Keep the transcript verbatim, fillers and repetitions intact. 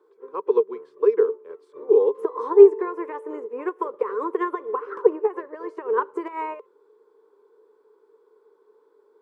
A couple of weeks later at school... So all these girls are dressed in these beautiful gowns, and I was like, wow, you guys are really showing up today.